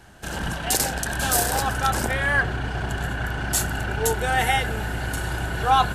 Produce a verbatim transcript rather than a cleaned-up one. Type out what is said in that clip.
Walk up here. We'll go ahead and drop